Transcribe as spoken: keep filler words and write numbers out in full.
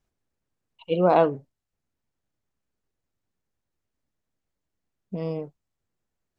حلوة قوي. امم.